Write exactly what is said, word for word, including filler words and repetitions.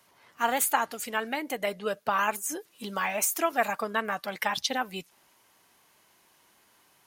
Arrestato finalmente dai due Pards, il maestro verrà condannato al carcere a vita.